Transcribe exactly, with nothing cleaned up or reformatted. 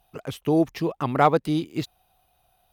استوپ چھُ امراوتی